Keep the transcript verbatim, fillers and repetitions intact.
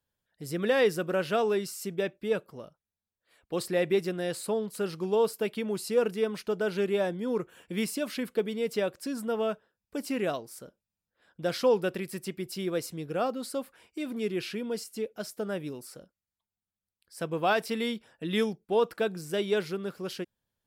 Земля изображала из себя пекло. Послеобеденное солнце жгло с таким усердием, что даже Реамюр, висевший в кабинете акцизного, потерялся. Дошел до тридцати пяти и восьми градусов и в нерешимости остановился. С обывателей лил пот, как с заезженных лошадей.